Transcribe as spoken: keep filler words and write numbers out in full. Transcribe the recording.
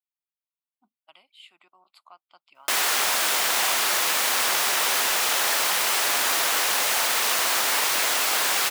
あれ狩猟を使ったって言わない。